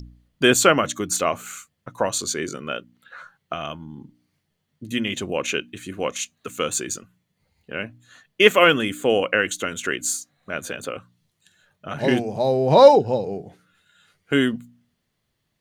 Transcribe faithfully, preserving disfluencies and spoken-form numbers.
there's so much good stuff across the season that um, you need to watch it if you've watched the first season. You know, if only for Eric Stonestreet's Mad Santa. Uh, who, ho, ho, ho, ho. Who